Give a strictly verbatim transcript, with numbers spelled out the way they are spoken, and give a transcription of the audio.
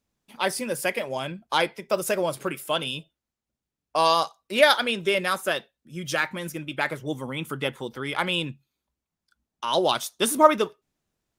I've seen the second one. I think thought the second one's pretty funny. Uh, yeah, I mean, they announced that Hugh Jackman's going to be back as Wolverine for Deadpool three. I mean, I'll watch. This is probably the...